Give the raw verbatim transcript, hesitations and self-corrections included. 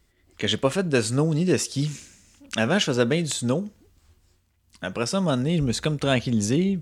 que j'ai pas fait de snow ni de ski. Avant, je faisais bien du snow. Après ça, à un moment donné, je me suis comme tranquillisé.